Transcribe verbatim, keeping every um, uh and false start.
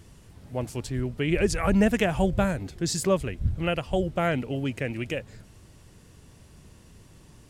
one forty will be. I never get a whole band. This is lovely. I haven't had a whole band all weekend. We get